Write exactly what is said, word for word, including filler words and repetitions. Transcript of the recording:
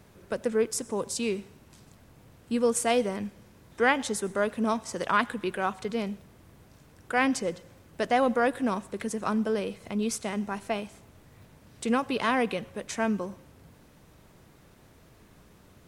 but the root supports you. You will say then, branches were broken off so that I could be grafted in. Granted, but they were broken off because of unbelief, and you stand by faith. Do not be arrogant, but tremble.